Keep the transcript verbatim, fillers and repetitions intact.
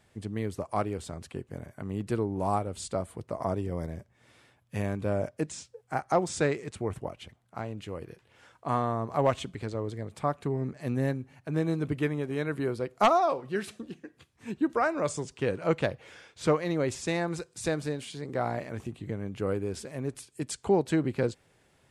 to me was the audio soundscape in it. I mean, he did a lot of stuff with the audio in it. And uh, it's, I, I will say it's worth watching. I enjoyed it. Um, I watched it because I was going to talk to him. And then, and then in the beginning of the interview, I was like, oh, you're, you're, you're Brian Russell's kid. Okay. So anyway, Sam's, Sam's an interesting guy, and I think you're going to enjoy this. And it's, it's cool too, because